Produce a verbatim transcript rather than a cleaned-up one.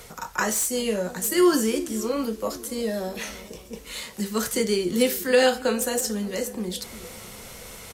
assez, euh, assez osé, disons, de porter, euh, de porter les, les fleurs comme ça sur une veste, mais je trouve